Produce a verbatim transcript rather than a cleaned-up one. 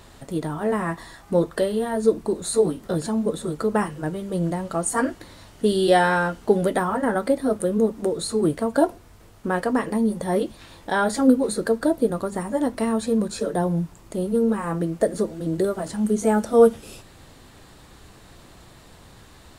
Thì đó là một cái dụng cụ sủi ở trong bộ sủi cơ bản mà bên mình đang có sẵn. Thì à, cùng với đó là nó kết hợp với một bộ sủi cao cấp mà các bạn đang nhìn thấy. à, Trong cái bộ sủi cao cấp thì nó có giá rất là cao, trên một triệu đồng. Thế nhưng mà mình tận dụng mình đưa vào trong video thôi.